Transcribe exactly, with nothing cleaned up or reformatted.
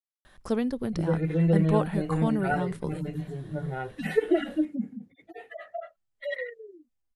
Clorinda went out and brought her cornery armful in.